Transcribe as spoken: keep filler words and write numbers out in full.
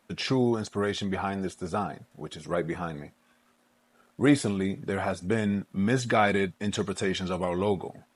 the true inspiration behind this design, which is right behind me. Recently, there has been misguided interpretations of our logo,